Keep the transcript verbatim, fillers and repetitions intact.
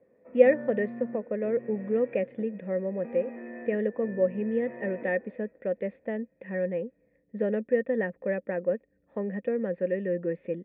ইয়াৰ সদস্যসকলৰ উগ্ৰ কেথলিক ধৰ্মমতে তেওঁলোকক বহেমিয়াত আৰু তাৰ পিছত প্ৰটেষ্টাণ্ট ধাৰণাই জনপ্ৰিয়তা লাভ কৰা প্ৰাগত সংঘাতৰ মাজলৈ লৈ গৈছিল।